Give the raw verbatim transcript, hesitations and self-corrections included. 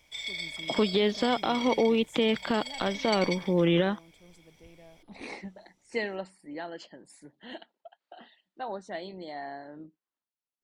kugeza aho Uwiteka azaruhurira. 陷入了死一样的沉思。那我选一年